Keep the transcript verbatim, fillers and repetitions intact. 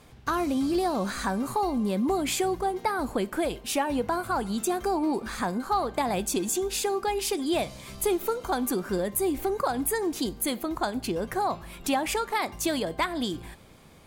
二零一六韩后年末收官大回馈，十二月八号宜家购物，韩后带来全新收官盛宴，最疯狂组合，最疯狂赠品，最疯狂折扣，只要收看就有大礼。